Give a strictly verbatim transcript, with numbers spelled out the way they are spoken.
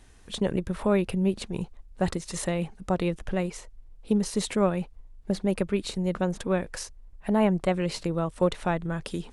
Fortunately, before he can reach me, that is to say, the body of the place, he must destroy, must make a breach in the advanced works, and I am devilishly well fortified, Marquis.